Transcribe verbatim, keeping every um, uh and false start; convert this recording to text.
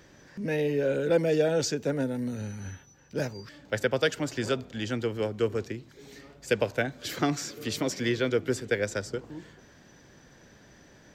Mais euh, la meilleure, c'était Mme euh, Larouche. Ben, c'est important que je pense que les, autres, les jeunes doivent, doivent voter. C'est important, je pense. Puis je pense que les gens doivent plus s'intéresser à ça.